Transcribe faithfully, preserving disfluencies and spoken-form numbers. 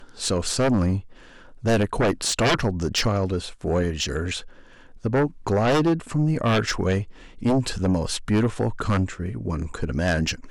so suddenly that it quite startled the childish voyagers, the boat glided from the archway into the most beautiful country one could imagine.